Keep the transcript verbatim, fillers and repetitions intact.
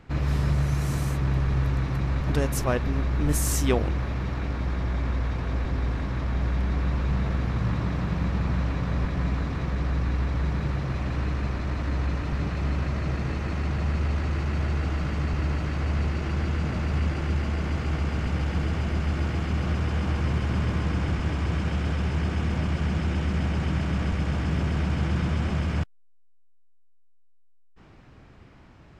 und der zweiten Mission.